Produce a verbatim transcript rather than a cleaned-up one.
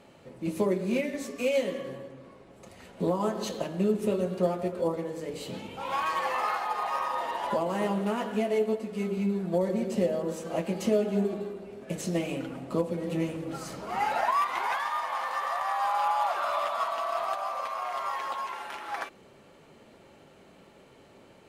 before years in, launch a new philanthropic organization. While I am not yet able to give you more details, I can tell you its name. Go for your dreams.